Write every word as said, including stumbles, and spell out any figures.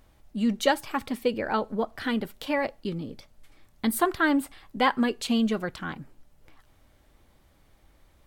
You just have to figure out what kind of carrot you need. And sometimes that might change over time.